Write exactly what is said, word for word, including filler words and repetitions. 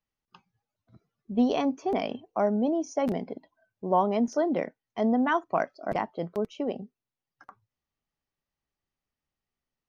The antennae are many-segmented, long and slender, and the mouthparts are adapted for chewing.